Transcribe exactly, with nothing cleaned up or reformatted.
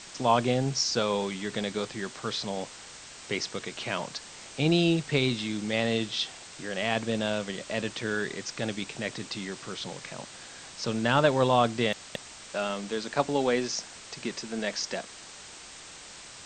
login, so you're going to go through your personal Facebook account. Any page you manage, you're an admin of, or your editor, it's going to be connected to your personal account. So now that we're logged in, um, there's a couple of ways to get to the next step.